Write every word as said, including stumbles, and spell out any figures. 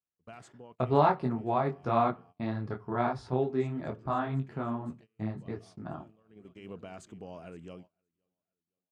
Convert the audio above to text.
A black and white dog in the grass holding a pine cone in its mouth. Learning the game of basketball at a young